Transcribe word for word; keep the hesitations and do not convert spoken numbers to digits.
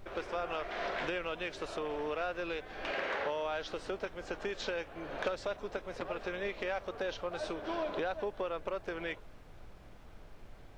Stvarno divno od njih što su uradili. Ovaj, što se utakmice tiče, kao i svaka utakmica protiv njih je jako teško, oni su jako uporan protivnik.